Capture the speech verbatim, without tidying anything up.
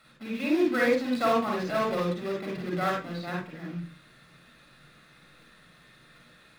Eugene braced himself on his elbow to look into the darkness after him.